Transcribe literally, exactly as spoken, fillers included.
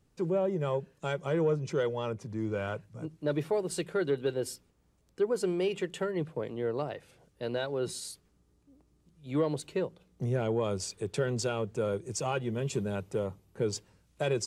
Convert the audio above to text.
Well, you know, I, I wasn't sure I wanted to do that. But. Now, before this occurred, there'd been this, there was a major turning point in your life, and that was you were almost killed. Yeah, I was. It turns out, uh, it's odd you mentioned that, because uh, at its